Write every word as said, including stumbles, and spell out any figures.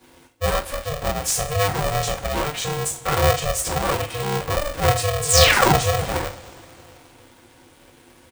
Not forgetting the severe allergy reactions, allergies to lidocaine, or proteins,